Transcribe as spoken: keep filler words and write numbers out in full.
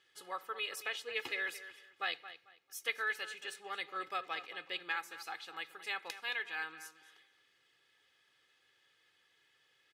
work for me, especially if there's like stickers that you just want to group up like in a big massive section. Like for example, Planner Gems.